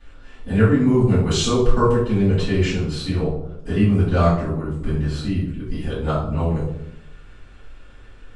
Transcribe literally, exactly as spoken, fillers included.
And every movement was so perfect an imitation of the seal that even the doctor would have been deceived if he had not known it.